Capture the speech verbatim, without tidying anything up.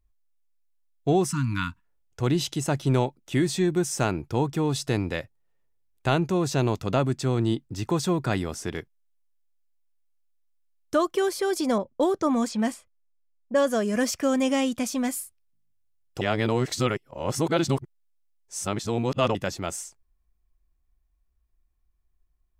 王さんが取引先の九州物産東京支店で担当者の戸田部長に自己紹介をする。東京商事の王と申します。どうぞよろしくお願いいたします。取り上げのそれおそかりしの寂しそうもなどいたします。